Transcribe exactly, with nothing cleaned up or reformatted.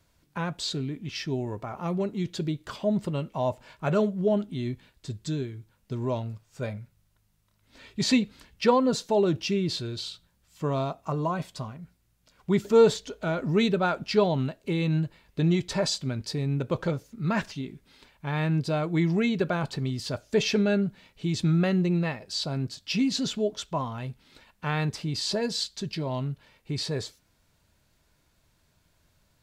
absolutely sure about. I want you to be confident of. I don't want you to do the wrong thing. You see, John has followed Jesus for a, a lifetime. We first uh, read about John in the New Testament, in the book of Matthew. And uh, we read about him. He's a fisherman. He's mending nets. And Jesus walks by and he says to John, he says,